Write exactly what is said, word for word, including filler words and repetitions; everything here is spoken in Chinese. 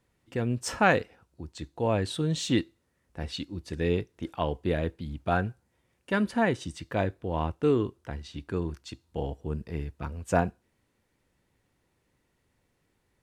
兼彩有一寡的损失，但是有一个伫后壁的避板。减彩是一届跋倒，但是阁有一部分的帮赞。